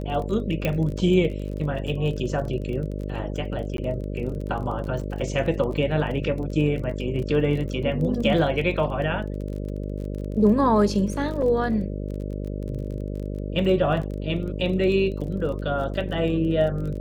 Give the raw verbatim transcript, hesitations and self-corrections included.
ao ước đi Campuchia. Nhưng mà em nghe chị xong chị kiểu à chắc là chị đang kiểu tò mò coi tại sao cái tụi kia nó lại đi Campuchia mà chị thì chưa đi, nên chị đang muốn trả lời cho cái câu hỏi đó. Đúng rồi, chính xác luôn. Em đi rồi, em em đi cũng được uh, cách đây um,